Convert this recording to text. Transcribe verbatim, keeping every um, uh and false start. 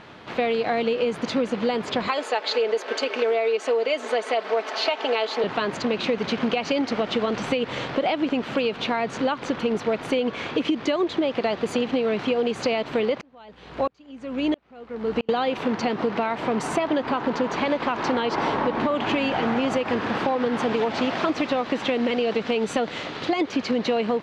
Very early is the tours of Leinster House actually in this particular area, so it is, as I said, worth checking out in advance to make sure that you can get into what you want to see, but everything free of charge, lots of things worth seeing. If you don't make it out this evening, or if you only stay out for a little while, R T E's Arena programme will be live from Temple Bar from seven o'clock until ten o'clock tonight, with poetry and music and performance and the R T E Concert Orchestra and many other things, so plenty to enjoy. Hope